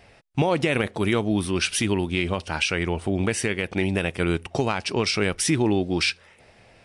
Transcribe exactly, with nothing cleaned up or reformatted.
Ma a gyermekkori abúzus pszichológiai hatásairól fogunk beszélgetni, mindenekelőtt Kovács Orsolya pszichológus,